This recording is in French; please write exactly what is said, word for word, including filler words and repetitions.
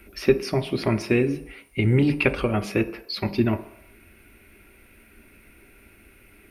sept cent soixante-seize et mille quatre-vingt-sept sont identiques.